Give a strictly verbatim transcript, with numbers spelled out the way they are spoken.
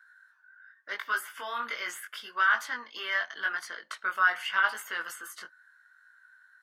It was formed as Keewatin Air Limited to provide charter services to